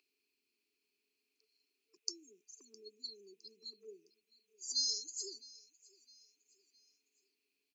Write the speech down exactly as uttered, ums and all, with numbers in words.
Кто самый главный пиздобол? Свете?